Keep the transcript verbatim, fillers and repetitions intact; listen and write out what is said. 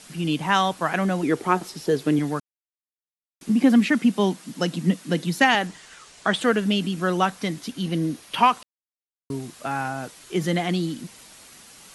if you need help, or I don't know what your process is when you're working. Because I'm sure people, like you, like you said, are sort of maybe reluctant to even talk to who uh, is in any